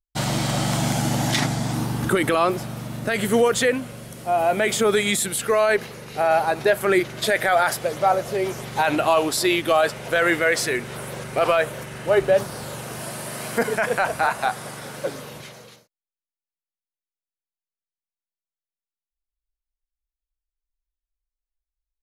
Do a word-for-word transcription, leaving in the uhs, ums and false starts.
Quick glance. Thank you for watching. Uh, make sure that you subscribe uh, and definitely check out Aspect Valeting, and I will see you guys very, very soon. Bye bye. Wait, Ben.